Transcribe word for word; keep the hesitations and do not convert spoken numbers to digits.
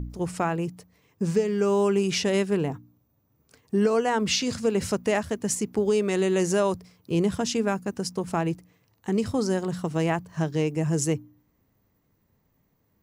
קטסטרופלית, ולא להישאב אליה. לא להמשיך ולפתח את הסיפורים, אלא לזהות, הנה חשיבה קטסטרופלית, אני חוזר לחוויית הרגע הזה.